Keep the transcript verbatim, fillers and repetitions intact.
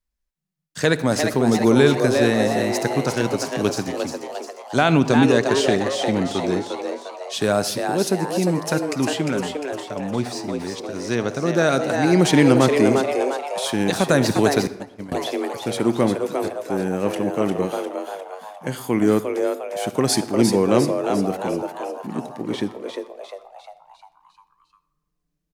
חלק מהספר הוא מגולל כזה הסתכלות אחרת על סיפורי צדיקים. לנו תמיד היה קשה, שימן תודה, שהסיפורי צדיקים הם קצת תלושים לנו, שהמויפסים ויש את הזה, ואתה לא יודע, אני עם השנים למדתי, איך אתה עם סיפורי צדיקים? שאלו פעם את הרב שלמה קרליבך, איך יכול להיות שכל הסיפורים בעולם הם דווקא לא? אני לא פוגש את